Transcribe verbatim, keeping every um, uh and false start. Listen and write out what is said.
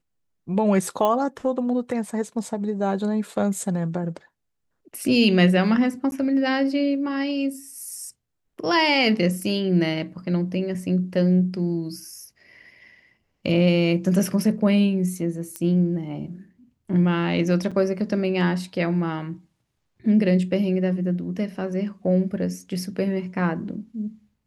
Bom, a escola, todo mundo tem essa responsabilidade na infância, né, Bárbara? Sim, mas é uma responsabilidade mais leve, assim, né? Porque não tem, assim, tantos, é, tantas consequências, assim, né? Mas outra coisa que eu também acho que é uma, um grande perrengue da vida adulta é fazer compras de supermercado.